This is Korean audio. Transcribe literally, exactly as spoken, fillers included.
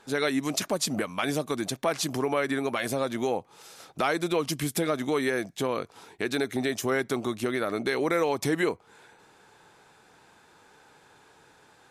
제가 이분 책받침 많이 샀거든요. 책받침 브로마이드 이런 거 많이 사가지고 나이도 얼추 비슷해가지고 예, 저 예전에 굉장히 좋아했던 그 기억이 나는데 올해로 데뷔